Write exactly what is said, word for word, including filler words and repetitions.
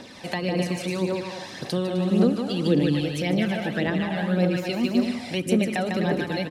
que sufrió todo el mundo y bueno, y este año recuperamos una nueva edición de este mercado temático.